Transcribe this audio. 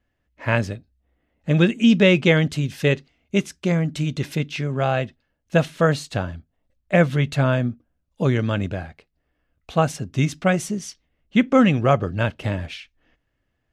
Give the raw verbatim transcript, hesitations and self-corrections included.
has it. And with eBay Guaranteed Fit, it's guaranteed to fit your ride the first time, every time, or your money back. Plus, at these prices, you're burning rubber, not cash.